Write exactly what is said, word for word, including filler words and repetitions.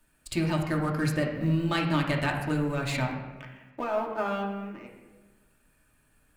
to healthcare workers that might not get that flu uh, shot? Well, um,